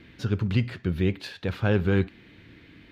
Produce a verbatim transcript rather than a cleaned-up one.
Republik bewegt, der Fall Wölki.